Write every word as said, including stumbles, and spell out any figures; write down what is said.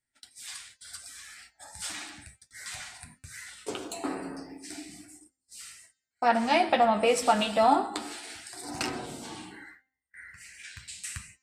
பாருங்க இப்போ நம்ம பேஸ்ட் பண்ணிட்டோம்.